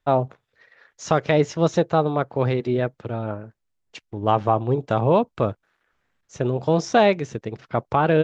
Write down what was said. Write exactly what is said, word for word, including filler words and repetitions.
tal. Só que aí, se você tá numa correria pra, tipo, lavar muita roupa, você não consegue, você tem que ficar parando